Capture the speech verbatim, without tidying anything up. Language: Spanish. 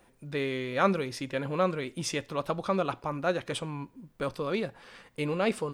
de Android, si tienes un Android, y si esto lo estás buscando en las pantallas, que son peor todavía, en un iPhone